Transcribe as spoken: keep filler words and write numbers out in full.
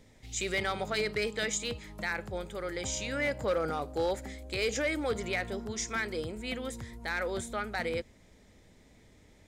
شیوه‌نامه‌های بهداشتی در کنترل شیوع کرونا گفت که اجرای مدیریت هوشمند این ویروس در استان برای